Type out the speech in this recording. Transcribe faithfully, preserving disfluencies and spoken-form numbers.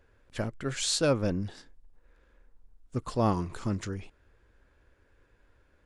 Chapter seven. The Clown Country.